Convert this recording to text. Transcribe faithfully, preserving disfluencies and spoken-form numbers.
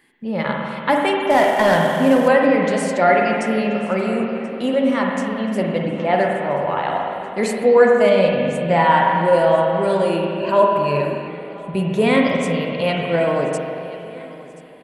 Yeah, I think that, um, you know, whether you're just starting a team or you even have teams that have been together for a while, there's four things that will really help you begin a team and grow a team.